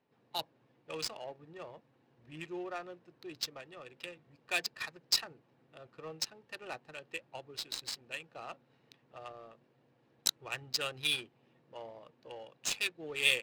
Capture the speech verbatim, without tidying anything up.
업, 여기서 업은요, 위로라는 뜻도 있지만요, 이렇게 위까지 가득 찬 어, 그런 상태를 나타낼 때 업을 쓸 수 있습니다. 그러니까 어, 완전히 뭐 또 최고의